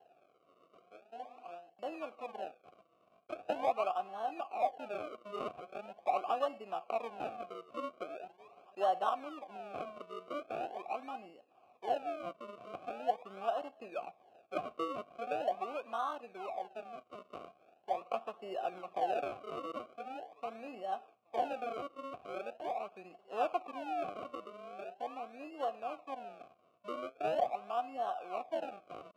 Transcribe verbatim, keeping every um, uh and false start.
بين الكادرات. هذا العنوان عقد المقطع الأول بما قرر مذهب الفلسفة ودعم من مذهب الألمانية وهي محلية وإرثية، ويتم خلاله معارض الفلسفة والقصص المصورة الفنية والثقافي وتكريم الفنانين والناصرين بمثل ألمانيا وفرنسا.